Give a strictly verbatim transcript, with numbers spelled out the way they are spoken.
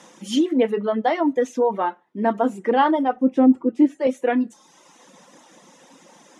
Dziwnie wyglądają te słowa, nabazgrane na początku czystej stronicy.